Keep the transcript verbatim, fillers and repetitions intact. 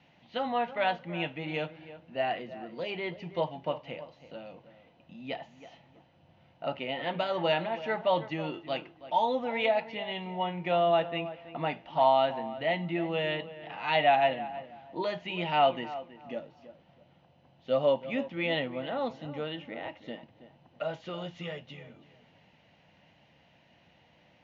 so much for asking me a video that is related to Flufflepuff Tales. So, yes. Okay, and, and by the way, I'm not sure if I'll do, like, all of the reaction in one go. I think I might pause and then do it. I, I don't know. Let's see how this goes. So, hope you three and everyone else enjoy this reaction. Uh, so let's see how I do.